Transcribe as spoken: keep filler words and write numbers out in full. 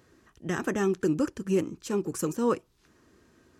đã và đang từng bước thực hiện trong cuộc sống xã hội.